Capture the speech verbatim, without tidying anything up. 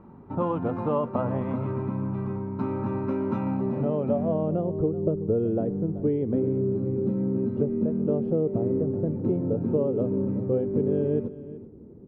hold us so fine. No law, no code, but the license we made. Just that law shall bind us and keep us for love, for infinite.